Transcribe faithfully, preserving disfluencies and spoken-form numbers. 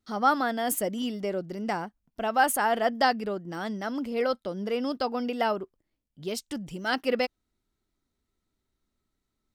ಹವಾಮಾನ ಸರಿ ಇಲ್ದಿರೋದ್ರಿಂದ ಪ್ರವಾಸ ರದ್ದ್ ಆಗಿರೋದ್ನ ನಮ್ಗ್ ಹೇಳೋ ತೊಂದ್ರೆನೂ ತಗೊಂಡಿಲ್ಲ ಅವ್ರು. ಎಷ್ಟ್ ಧಿಮಾಕಿರ್ಬೇಕ್!